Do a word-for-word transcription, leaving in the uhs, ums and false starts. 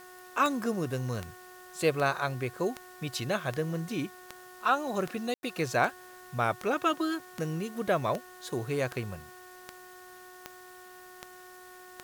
आं गोमोदोंमोन जेब्ला आं बेखौ मिथिनो हादोंमोन दि आं हरफिन्नाय पेकेजआ माब्लाबाबो नोंनि गुदामाव सौहैयाखैमोन!